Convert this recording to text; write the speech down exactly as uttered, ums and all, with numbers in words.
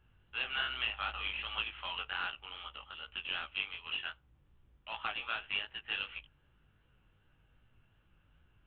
ضمناً محورهای شمالی فاقد هر گونه مداخلات جوی می باشند. آخرین وضعیت ترافیک